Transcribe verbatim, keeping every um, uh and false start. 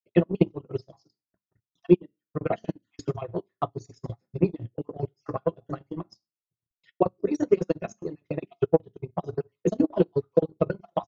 economic resources. Median progression is survival up to six months. Median overall survival up to nineteen months. What recently has been tested in the clinic reported to be positive is a new molecule called tabentafusp.